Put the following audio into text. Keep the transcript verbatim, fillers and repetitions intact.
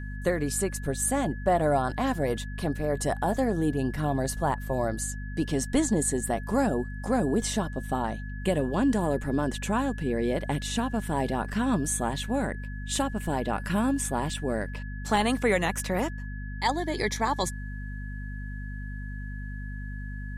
thirty-six percent better on average compared to other leading commerce platforms. Because businesses that grow, grow with Shopify. Get a one dollar per month trial period at shopify.com slash work. Shopify.com slash work. Planning for your next trip? Elevate your travel